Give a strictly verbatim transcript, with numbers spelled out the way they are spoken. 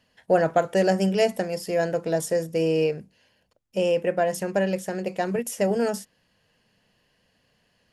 Bueno, aparte de las de inglés, también estoy llevando clases de eh, preparación para el examen de Cambridge. Según unos